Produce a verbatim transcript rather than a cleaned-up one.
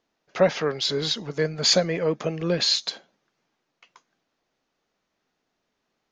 Preferences within the semi-open list.